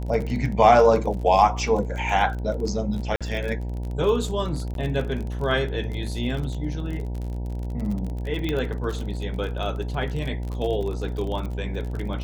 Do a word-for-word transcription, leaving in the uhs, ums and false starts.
like you could buy like a watch or like a hat that was on the Titanic. Those ones end up in private museums usually. Hmm. Maybe like a personal museum, but uh, the Titanic coal is like the one thing that pretty much